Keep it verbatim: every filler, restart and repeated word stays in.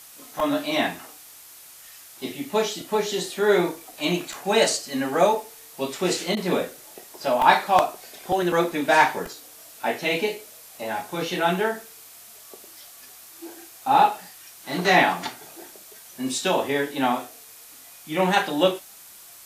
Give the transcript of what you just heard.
from the end. If you push, push this through, any twist in the rope will twist into it. So I call it pulling the rope through backwards. I take it and I push it under, up and down. And still here, you know, you don't have to look